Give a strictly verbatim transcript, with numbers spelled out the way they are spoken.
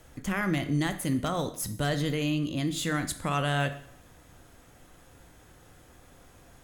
retirement nuts and bolts, budgeting, insurance product,